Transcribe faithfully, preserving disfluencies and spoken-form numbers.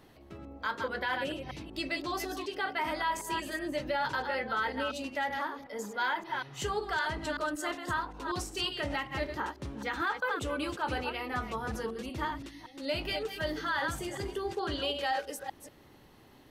आपको बता दें कि बिग बॉस ओटीटी का पहला सीजन दिव्या अग्रवाल ने जीता था। इस बार शो का जो कॉन्सेप्ट था वो स्टे कनेक्टेड था, जहां पर जोड़ियों का बने रहना बहुत जरूरी था। लेकिन फिलहाल सीजन टू को लेकर